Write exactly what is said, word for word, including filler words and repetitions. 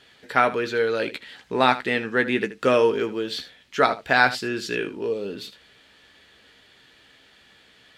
The Cowboys are like locked in, ready to go. It was drop passes. It was